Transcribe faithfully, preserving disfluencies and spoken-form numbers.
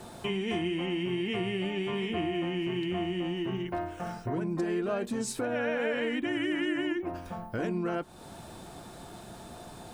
When daylight is fading and wrapped